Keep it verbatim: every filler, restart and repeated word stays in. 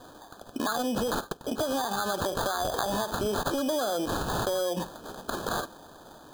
Now in this, it doesn't matter how much I try, I have these two balloons, so